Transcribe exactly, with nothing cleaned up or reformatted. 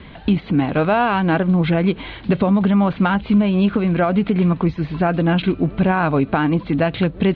i smerova, a naravno u želji da pomognemo osmacima i njihovim roditeljima koji su se sada našli u pravoj panici. Dakle, pred